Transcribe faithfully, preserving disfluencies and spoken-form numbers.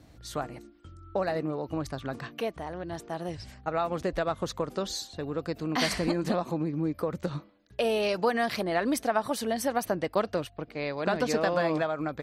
Suárez. Hola de nuevo, ¿cómo estás, Blanca? ¿Qué tal? Buenas tardes. Hablábamos de trabajos cortos, seguro que tú nunca has tenido un trabajo muy, muy corto. Eh, bueno, en general mis trabajos suelen ser bastante cortos, porque bueno, ¿Cuánto yo... se tarda en grabar una película?